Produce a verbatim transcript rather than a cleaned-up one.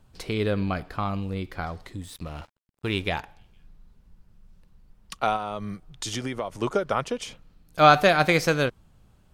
Tatum, Mike Conley, Kyle Kuzma. Who do you got? Um, did you leave off Luka Doncic? Oh, I think I think I said that.